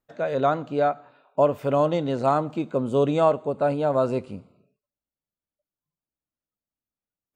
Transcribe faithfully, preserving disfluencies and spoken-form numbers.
کا اعلان کیا اور فرعونی نظام کی کمزوریاں اور کوتاہیاں واضح کیں۔